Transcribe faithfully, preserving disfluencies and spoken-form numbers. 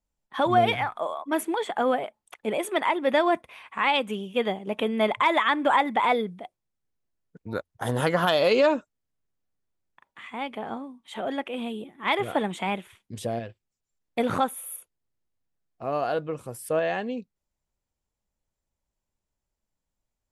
هو لا. ايه؟ ما اسموش هو الاسم القلب دوت عادي كده، لكن القلب عنده قلب قلب. لا يعني حاجة حقيقية. حاجة اه مش هقولك ايه هي، عارف لا ولا مش عارف؟ مش عارف. الخص. اه قلب الخصاية يعني.